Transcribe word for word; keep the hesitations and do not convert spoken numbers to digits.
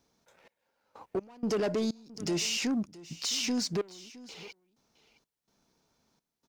Aux moines de l'abbaye de Shrewsbury,